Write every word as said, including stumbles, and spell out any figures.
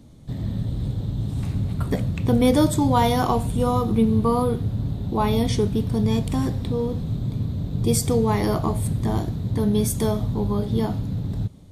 The middle two wires of your rainbow wire should be connected to these two wires of the thermistor over here.